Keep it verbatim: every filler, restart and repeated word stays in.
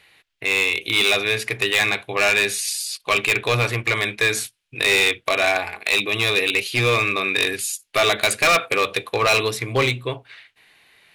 eh, y las veces que te llegan a cobrar es cualquier cosa, simplemente es eh, para el dueño del ejido en donde está la cascada, pero te cobra algo simbólico